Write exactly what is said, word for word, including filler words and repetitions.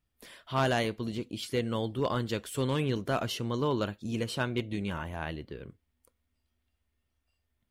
Hala yapılacak işlerin olduğu ancak son on yılda aşamalı olarak iyileşen bir dünya hayal ediyorum.